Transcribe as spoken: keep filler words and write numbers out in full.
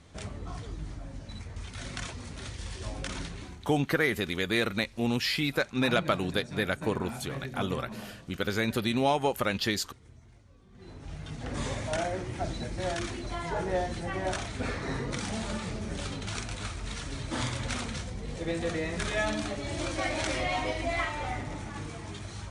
concrete di vederne un'uscita nella palude della corruzione. Allora, vi presento di nuovo Francesco.